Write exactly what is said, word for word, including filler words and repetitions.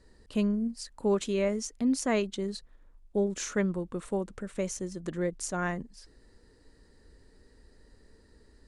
Kings, courtiers, and sages all trembled before the professors of the dread science.